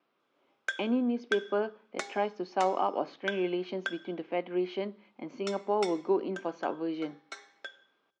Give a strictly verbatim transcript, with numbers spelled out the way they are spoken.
Any newspaper that tries to sour up or strain relations between the Federation and Singapore will go in for subversion.